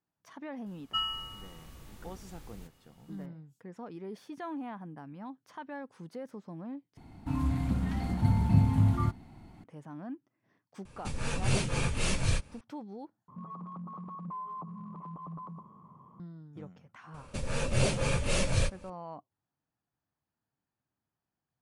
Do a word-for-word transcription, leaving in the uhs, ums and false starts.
차별 행위이다. 네, 버스 사건이었죠. 네, 음. 그래서 이를 시정해야 한다며 차별 구제 소송을 대상은 국가, 국토부 음. 이렇게 다. 그래서